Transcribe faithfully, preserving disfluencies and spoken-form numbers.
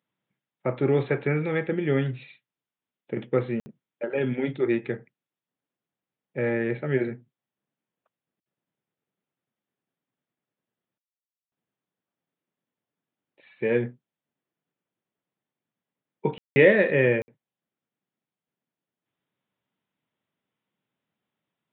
faturou setecentos e noventa milhões. Então, tipo assim, ela é muito rica. É essa mesmo. Sério. O que é, é